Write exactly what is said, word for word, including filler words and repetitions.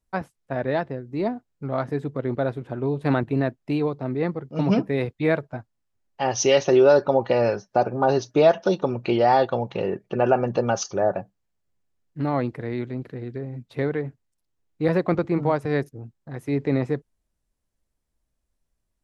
las tareas del día, lo hace súper bien para su salud, se mantiene activo también porque como que Ujú. te despierta. Así es, ayuda como que a estar más despierto y como que ya, como que tener la mente más clara. No, increíble, increíble, chévere. ¿Y hace cuánto tiempo Mm. haces eso? Así tenés ese